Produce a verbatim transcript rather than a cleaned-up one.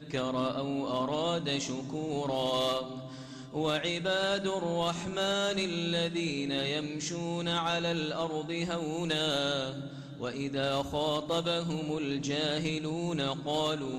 ذكر أو أراد شكورا وعباد الرحمن الذين يمشون على الأرض هونا وإذا خاطبهم الجاهلون قالوا